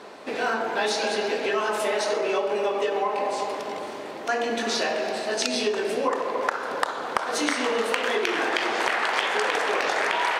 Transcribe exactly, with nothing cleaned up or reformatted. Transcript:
Nice, easy. You know how fast they'll be opening up their markets? Like in two seconds. That's easier than Ford. That's easier than Ford, maybe not.